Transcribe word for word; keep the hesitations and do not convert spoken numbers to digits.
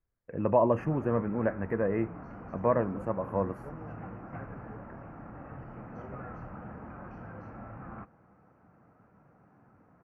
اللي بقلشوه زي ما بنقول احنا كده ايه، بره المسابقه خالص.